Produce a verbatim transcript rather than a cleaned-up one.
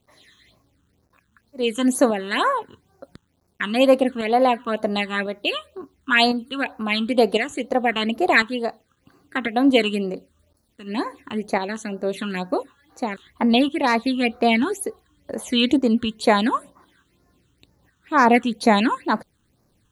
Reasons వల్ల అన్నయ్య దగ్గరికి వెళ్ళలేకపోతున్నా కాబట్టి మా ఇంటి మా ఇంటి దగ్గర చిత్రపటానికి రాఖీ కట్టడం జరిగింది. అది చాలా సంతోషం నాకు. చాలా అన్నయ్యకి రాఖీ కట్టాను, స్వీట్ తినిపించాను, హారతి ఇచ్చాను. నాకు